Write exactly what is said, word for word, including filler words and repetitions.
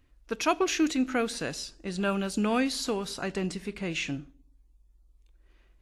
The troubleshooting process is known as noise source identification.